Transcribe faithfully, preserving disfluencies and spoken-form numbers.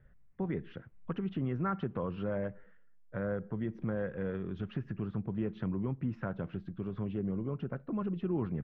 Powietrze. Oczywiście nie znaczy to, że e, powiedzmy, e, że wszyscy, którzy są powietrzem, lubią pisać, a wszyscy, którzy są ziemią, lubią czytać. To może być różnie.